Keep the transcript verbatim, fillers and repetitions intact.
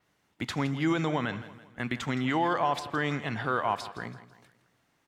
between you and the woman, and between your offspring and her offspring.